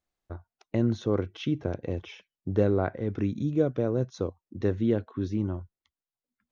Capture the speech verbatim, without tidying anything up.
Ensorĉita eĉ de la ebriiga beleco de via kuzino.